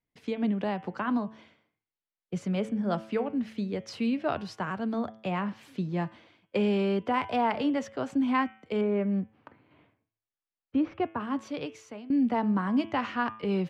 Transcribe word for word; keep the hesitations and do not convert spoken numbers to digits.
fire minutter af programmet. sms'en hedder fjorten fireogtyve, og du starter med R fire. Øh, der er en, der skriver sådan her... Øh, De skal bare til eksamen. Der er mange, der har øh,